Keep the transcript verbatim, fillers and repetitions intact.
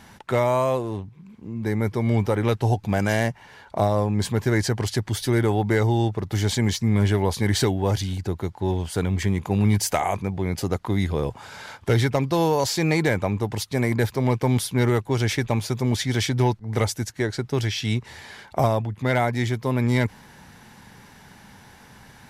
dejme tomu tadyhle toho kmene a my jsme ty vejce prostě pustili do oběhu, protože si myslíme, že vlastně když se uvaří, tak jako se nemůže nikomu nic stát nebo něco takového, jo. Takže tam to asi nejde, tam to prostě nejde v tomhletom směru jako řešit, tam se to musí řešit drasticky, jak se to řeší a buďme rádi, že to není jak